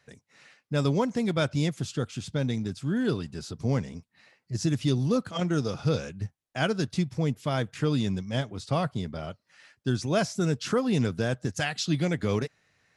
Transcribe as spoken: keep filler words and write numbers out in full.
Now, the one thing about the infrastructure spending that's really disappointing is that if you look under the hood, out of the two point five trillion that Matt was talking about, there's less than a trillion of that that's actually going to go to